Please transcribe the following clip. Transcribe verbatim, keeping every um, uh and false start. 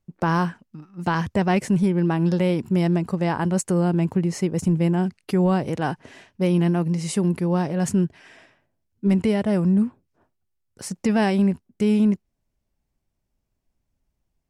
bare var. Der var ikke sådan helt vildt mange lag med, at man kunne være andre steder, og man kunne lige se, hvad sine venner gjorde, eller hvad en eller anden organisation gjorde, eller sådan. Men det er der jo nu. Så det var egentlig, det er egentlig